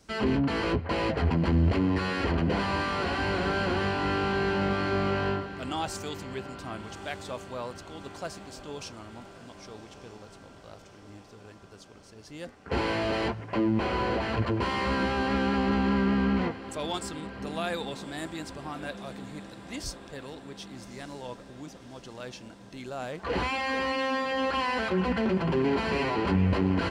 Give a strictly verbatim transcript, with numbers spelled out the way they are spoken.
A nice filthy rhythm tone which backs off well. It's called the classic distortion, and I'm not, I'm not sure which pedal that's modeled after in the M thirteen, but that's what it says here. If I want some delay or some ambience behind that, I can hit this pedal, which is the analog with modulation delay.